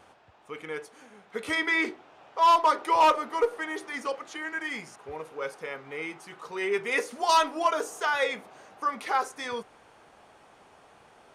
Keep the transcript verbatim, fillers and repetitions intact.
Flicking it. Hakimi! Oh my God, we've got to finish these opportunities. Corner for West Ham, need to clear this one. What a save from Castile.